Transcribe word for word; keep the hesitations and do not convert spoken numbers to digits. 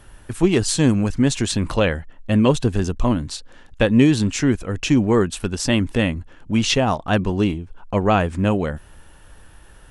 If we assume with Mister Sinclair, and most of his opponents, that news and truth are two words for the same thing, we shall, I believe, arrive nowhere.